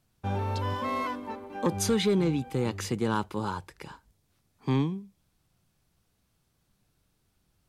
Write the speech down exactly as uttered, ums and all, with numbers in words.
O cože nevíte, jak se dělá pohádka? Hm?